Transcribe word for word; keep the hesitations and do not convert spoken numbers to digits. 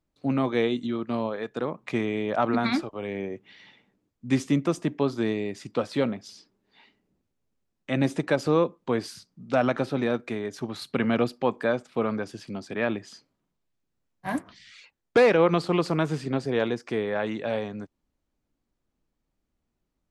uno gay y uno hetero, que hablan Ujú. sobre distintos tipos de situaciones. En este caso, pues da la casualidad que sus primeros podcasts fueron de asesinos seriales. Ah, Pero no solo son asesinos seriales que hay eh, en